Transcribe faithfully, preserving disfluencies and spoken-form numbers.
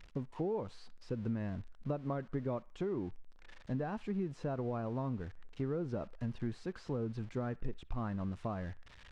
"Of course," said the man, "that might be got too." And after he had sat a while longer, he rose up and threw six loads of dry pitch pine on the fire.